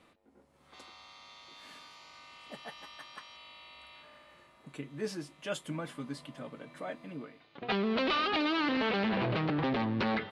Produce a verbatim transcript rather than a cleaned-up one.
Okay, this is just too much for this guitar, but I tried anyway.